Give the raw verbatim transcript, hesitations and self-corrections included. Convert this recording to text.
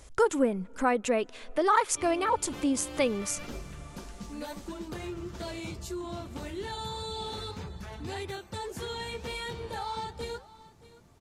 Goodwin, cried Drake, the life's going out of these things. Ngàn quân binh Tây Chua vội lớn, ngài đập tan dưới biển đỏ.